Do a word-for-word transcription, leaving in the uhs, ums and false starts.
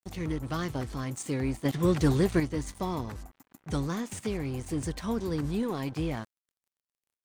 alternate Vivified series that will deliver this fall. The last series is a totally new idea.